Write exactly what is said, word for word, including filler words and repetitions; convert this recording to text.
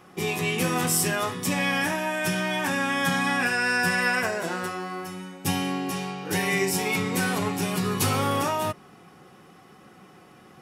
yourself down, raising up the road.